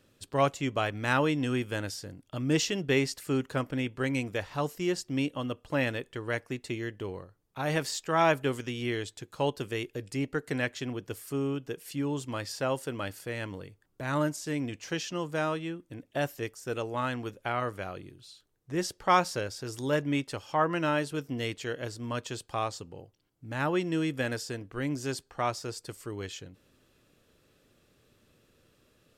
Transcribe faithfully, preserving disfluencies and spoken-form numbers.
It's brought to you by Maui Nui Venison, a mission-based food company bringing the healthiest meat on the planet directly to your door. I have strived over the years to cultivate a deeper connection with the food that fuels myself and my family, balancing nutritional value and ethics that align with our values. This process has led me to harmonize with nature as much as possible. Maui Nui Venison brings this process to fruition.